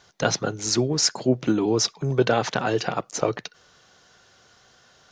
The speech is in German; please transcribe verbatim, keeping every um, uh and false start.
Dass man so skrupellos unbedarfte Alte abzockt.